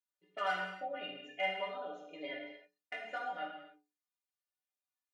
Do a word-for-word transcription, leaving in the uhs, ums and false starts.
find coins and models in it, and so on.